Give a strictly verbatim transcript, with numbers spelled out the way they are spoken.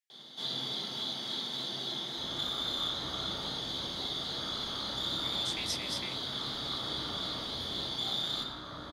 No, sí, sí, sí.